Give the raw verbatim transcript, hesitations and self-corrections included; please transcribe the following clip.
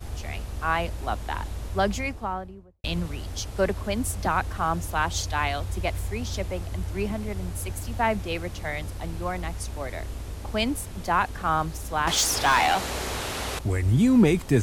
manufacturing. I love that. Luxury quality within reach. Go to quince.com slash style to get free shipping and three sixty-five day returns on your next order. Quince.com slash style. When you make decisions,